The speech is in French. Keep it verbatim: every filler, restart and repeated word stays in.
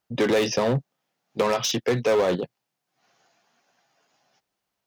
de Laysan dans l'archipel d'Hawaï.